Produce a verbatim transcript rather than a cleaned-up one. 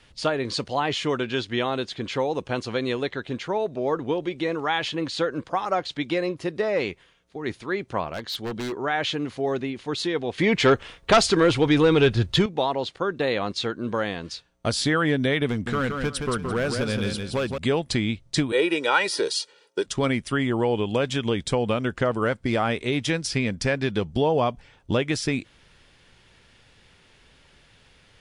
Citing supply shortages beyond its control, the Pennsylvania Liquor Control Board will begin rationing certain products beginning today. forty-three products will be rationed for the foreseeable future. Customers will be limited to two bottles per day on certain brands. A Syrian native and current, current Pittsburgh, Pittsburgh resident has pled guilty to aiding ISIS. The twenty-three-year-old allegedly told undercover F B I agents he intended to blow up Legacy